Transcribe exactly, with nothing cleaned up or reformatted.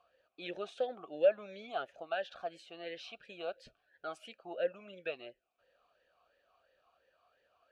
Il ressemble au halloumi, un fromage traditionnel chypriote, ainsi qu'au halloum libanais.